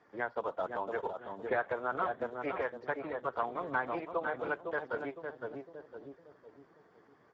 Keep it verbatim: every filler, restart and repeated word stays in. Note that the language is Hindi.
यहाँ सब बताता हूँ। देखो क्या करना ना, एक ऐसा चीज बताऊंगा, मैगी तो मैं लगता है सभी